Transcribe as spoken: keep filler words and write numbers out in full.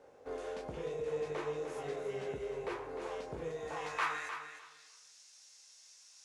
Busy, busy.